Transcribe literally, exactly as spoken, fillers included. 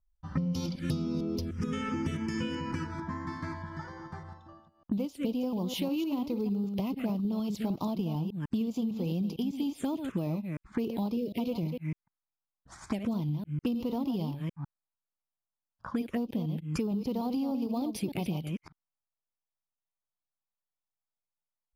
This video will show you how to remove background noise from audio using free and easy software, Free Audio Editor. Step one. Input audio. Click Open to input audio you want to edit.